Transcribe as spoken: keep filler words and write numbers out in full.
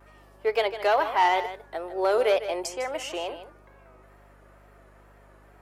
You're going to go ahead and load it into your machine.